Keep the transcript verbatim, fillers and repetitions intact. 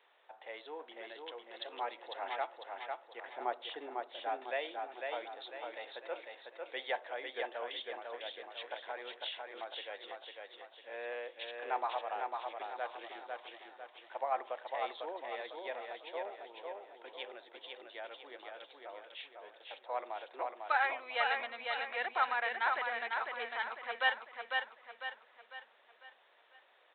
ተያይዞ ቢመነጨው ተጨማሪ ቆሻሻ የከተማችን ጽዳት ላይ አሉታዊ ተጽዕኖ እንዳይፈጥር በየአካባቢው ገንዳዎች የማዘጋጀት ተሽከርካሪዎች የማዘጋጀት ሽክና ማህበራና ማህበራት ከበዓሉ ጋር ተያይዞ የየራሳቸው በቂ የሆነ ዝግጅት እንዲያደርጉ የማድረጉ ስራዎች ተሰርተዋል ማለት ነው። በዓሉ ያለምንም ችግር በአማረና በደመቀ ሁኔታ እንዲከበር